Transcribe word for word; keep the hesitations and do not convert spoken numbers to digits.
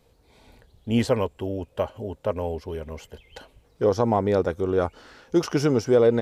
niin sanottu uutta, uutta nousua ja nostetta. Joo, samaa mieltä kyllä. Ja yksi kysymys vielä ennen